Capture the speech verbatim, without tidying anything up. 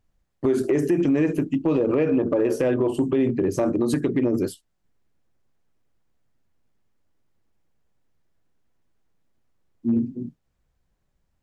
Pues este, tener este tipo de red me parece algo súper interesante. No sé qué opinas de eso. Ujú.